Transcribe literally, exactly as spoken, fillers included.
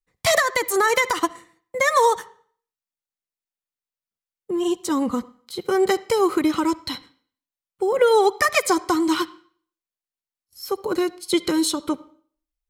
手だってつないでた。でも、みーちゃんが自分で手を振り払って、ボールを追っかけちゃったんだ。そこで自転車と